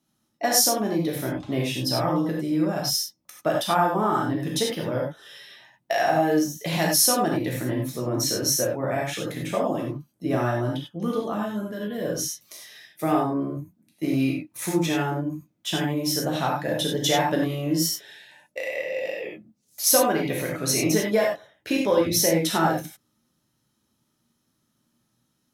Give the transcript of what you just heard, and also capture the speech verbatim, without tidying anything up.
as so many different nations are. Look at the U S. But Taiwan, in particular, uh, had so many different influences that were actually controlling the island, little island that it is, from the Fujian Chinese to the Hakka to the Japanese, uh, so many different cuisines. And yet, people, you say, Thai,